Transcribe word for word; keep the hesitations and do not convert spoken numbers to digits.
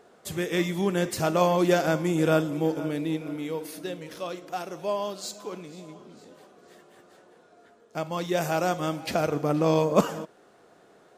به ایوون طلای امیرالمؤمنین میفته، میخوای پرواز کنی، اما یه حرم هم کربلا